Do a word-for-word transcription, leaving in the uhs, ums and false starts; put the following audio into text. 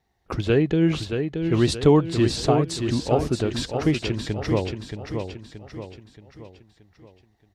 Crusaders, Crusaders he restored he these sites to Orthodox Christian control.